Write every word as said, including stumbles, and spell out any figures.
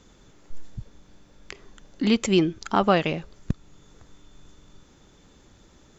литвин авария